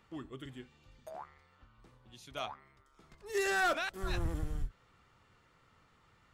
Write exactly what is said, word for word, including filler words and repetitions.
Ой, а ты где? Иди сюда. Нет!